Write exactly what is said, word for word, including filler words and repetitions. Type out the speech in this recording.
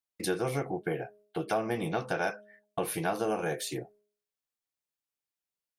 El catalitzador es recupera, totalment inalterat, al final de la reacció.